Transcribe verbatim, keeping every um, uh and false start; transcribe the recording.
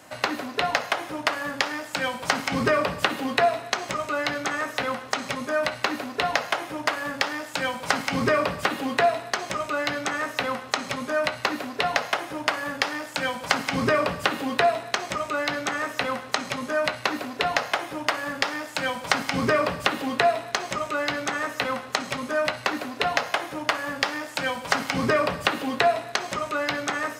Se fudeu, o problema é seu. Se fudeu, se fudeu, o problema é seu. Se fudeu, se fudeu, o problema é seu. Se fudeu, se fudeu, o problema é seu. Se fudeu, se fudeu, o problema é seu. Se fudeu, se fudeu, o problema é seu. Se fudeu, se fudeu, o problema é seu. Se fudeu, se fudeu, o problema é seu. Se fudeu, se fudeu, o problema é seu. Se fudeu, se fudeu, o problema é seu.